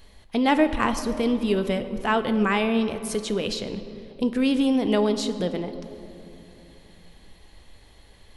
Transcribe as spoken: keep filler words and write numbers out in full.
I never passed within view of it without admiring its situation and grieving that no one should live in it.